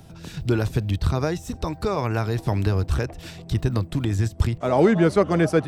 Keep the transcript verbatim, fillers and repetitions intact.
de la fête du travail, c'est encore la réforme des retraites qui était dans tous les esprits. Alors oui, bien sûr qu'on est satisfait.